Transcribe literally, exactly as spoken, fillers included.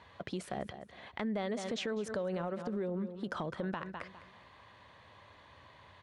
he said, and then as Fisher was going out of the room, he called him back.